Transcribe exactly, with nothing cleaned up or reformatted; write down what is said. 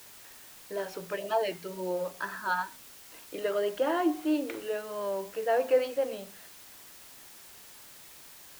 La suprema de tu, ajá. Y luego de que, ay, sí, y luego, que sabe qué dicen y